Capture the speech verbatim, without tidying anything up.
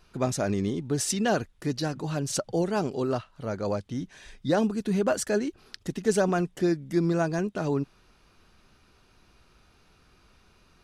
kebangsaan ini bersinar kejagoan seorang olahragawati yang begitu hebat sekali ketika zaman kegemilangan tahun